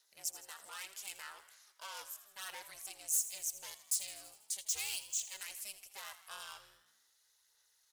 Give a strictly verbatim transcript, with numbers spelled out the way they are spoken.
Because when that line came out of not everything is, is meant to, to change, and I think that um,